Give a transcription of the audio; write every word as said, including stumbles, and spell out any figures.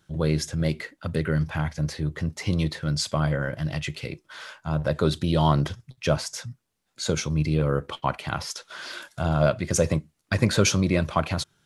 ways to make a bigger impact and to continue to inspire and educate uh, that goes beyond just social media or a podcast. Uh, because I think I think social media and podcasts